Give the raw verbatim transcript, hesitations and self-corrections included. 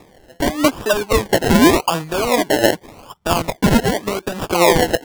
And the flavors that are available, um, I don't know if I'm still